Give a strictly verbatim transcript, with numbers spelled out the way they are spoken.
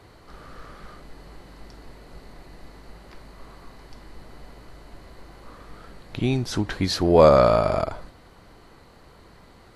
Gehen zu Tresor.